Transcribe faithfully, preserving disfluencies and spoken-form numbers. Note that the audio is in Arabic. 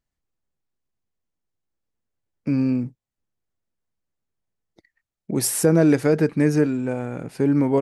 امم والسنة اللي فاتت نزل آه، فيلم